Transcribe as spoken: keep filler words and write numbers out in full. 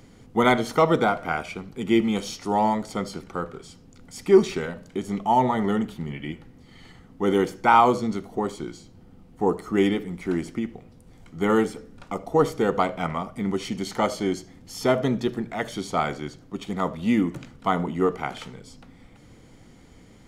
When I discovered that passion, it gave me a strong sense of purpose. Skillshare is an online learning community where there's thousands of courses for creative and curious people. There is a course there by Emma in which she discusses seven different exercises which can help you find what your passion is.